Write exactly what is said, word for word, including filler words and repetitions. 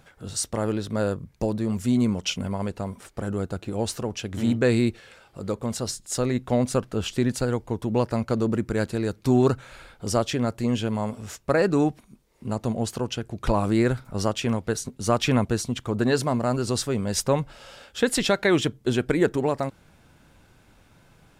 Spravili sme pódium výnimočné. Máme tam vpredu aj taký ostrovček, výbehy. Dokonca celý koncert štyridsať rokov Tublatanka, Dobrí priatelia Tour začína tým, že mám vpredu na tom ostrovčeku klavír a začínam, pesni- začínam pesničkou Dnes mám rande so svojím mestom. Všetci čakajú, že, že príde Tublatanka.